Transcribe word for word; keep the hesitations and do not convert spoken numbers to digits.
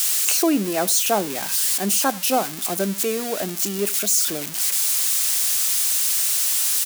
llwyni Awstralia yn lladron oedd yn byw yn dir ffrysglwyn.